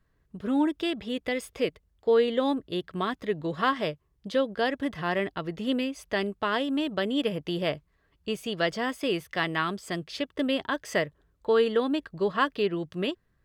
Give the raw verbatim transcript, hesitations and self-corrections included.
भ्रूण के भीतर स्थित कोईलोम एकमात्र गुहा है जो गर्भधारण अवधि में स्तनपायी में बनी रहती है, इसी वजह से इसका नाम संक्षिप्त में अक्सर कोईलोमिक गुहा के रूप में